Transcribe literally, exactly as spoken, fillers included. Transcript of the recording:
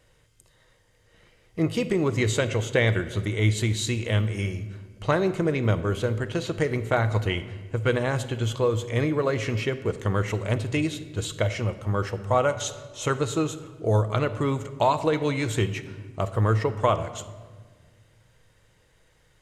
In keeping with the essential standards of the A C C M E, Planning Committee members and participating faculty have been asked to disclose any relationship with commercial entities, discussion of commercial products, services, or unapproved off-label usage of commercial products.